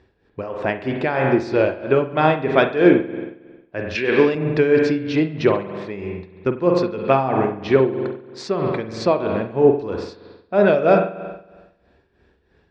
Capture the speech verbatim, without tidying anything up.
Well, thank you kindly, sir. I don't mind if I do. A drivelling, dirty gin-joint fiend, the butt of the barroom joke, sunk and sodden and hopeless. Another.